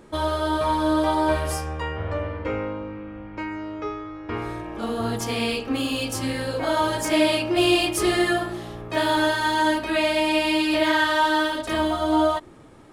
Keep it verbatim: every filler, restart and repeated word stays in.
Oh, take me to, oh, take me to